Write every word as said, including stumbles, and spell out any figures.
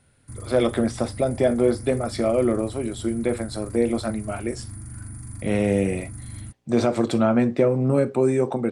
O sea, lo que me estás planteando es demasiado doloroso. Yo soy un defensor de los animales. Eh, Desafortunadamente aún no he podido convertir